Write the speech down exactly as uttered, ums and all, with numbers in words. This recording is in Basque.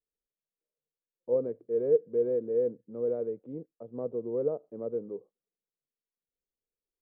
Honek ere bere lehen nobelarekin asmatu duela ematen du.